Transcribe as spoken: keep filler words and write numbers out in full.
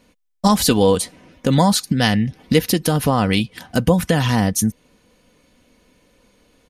Afterward, the masked men lifted Daivari above their heads and